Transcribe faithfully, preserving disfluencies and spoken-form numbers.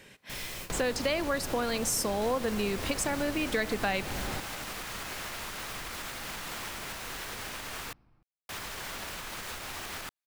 So today we're spoiling Soul, the new Pixar movie directed by